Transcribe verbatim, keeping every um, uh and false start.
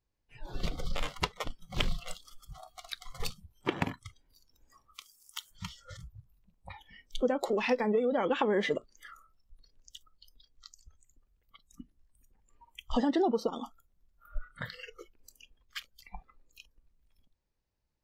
有点苦，还感觉有点辣味似的，好像真的不酸了。